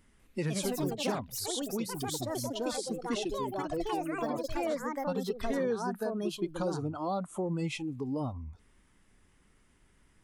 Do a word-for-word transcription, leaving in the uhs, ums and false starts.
It had certainly jumped, squeaked, and just sufficiently to take in the breath, but it appears that that was because of an odd formation of the lung.